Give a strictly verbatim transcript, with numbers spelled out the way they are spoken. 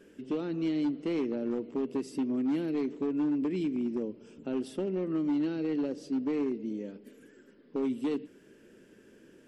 Lituania intera lo può testimoniare con un brivido al solo nominare la Siberia, poiché